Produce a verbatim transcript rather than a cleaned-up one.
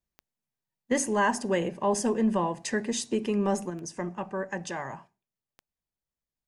This last wave also involved Turkish-speaking Muslims from Upper Adjara.